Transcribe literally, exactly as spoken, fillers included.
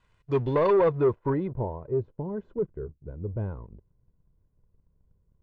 The blow of the free paw is far swifter than the bound.